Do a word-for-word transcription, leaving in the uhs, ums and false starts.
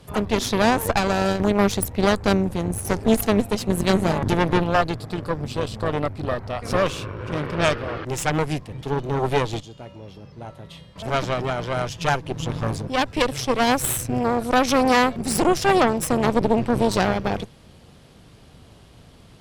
Jestem pierwszy raz, ale mój mąż jest pilotem, więc z lotnictwem jesteśmy związani. Gdybym był młody, to tylko bym się szkolił na pilota. Coś pięknego. Niesamowite. Trudno uwierzyć, że tak można latać. Wrażenia, że aż ciarki przechodzą. Ja pierwszy raz, no wrażenia wzruszające nawet bym powiedziała bardzo.